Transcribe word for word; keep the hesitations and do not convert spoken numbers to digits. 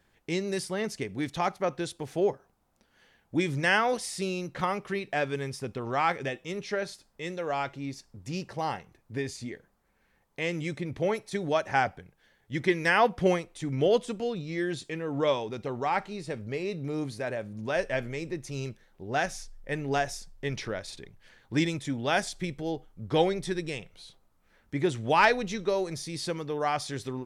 in this landscape. We've talked about this before. We've now seen concrete evidence that the Rock that interest in the Rockies declined this year. And you can point to what happened. You can now point to multiple years in a row that the Rockies have made moves that have let have made the team less and less interesting, leading to less people going to the games. Because why would you go and see some of the rosters the